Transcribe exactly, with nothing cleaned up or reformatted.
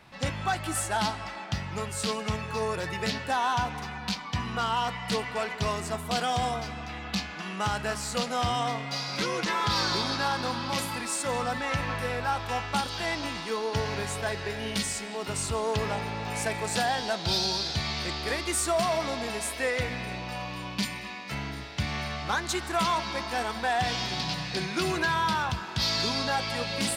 E poi chissà, non sono ancora diventato matto, qualcosa farò, ma adesso no. Luna, Luna, non mostri solamente la tua parte migliore, stai benissimo da sola, sai cos'è l'amore e credi solo nelle stelle. Mangi troppe caramelle, Luna, Luna, ti ho visto